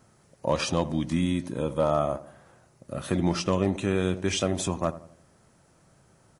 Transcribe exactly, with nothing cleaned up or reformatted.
آشنا بودید و خیلی مشتاقیم که بشنویم صحبت.